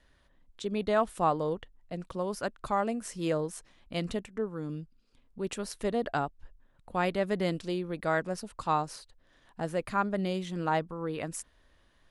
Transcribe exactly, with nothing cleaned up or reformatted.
Jimmie Dale followed, and close at Carling's heels entered the room, which was fitted up, quite evidently regardless of cost, as a combination library and